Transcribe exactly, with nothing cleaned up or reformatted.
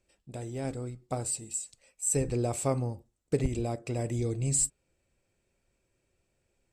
Da jaroj pasis, sed la famo pri la klarionisto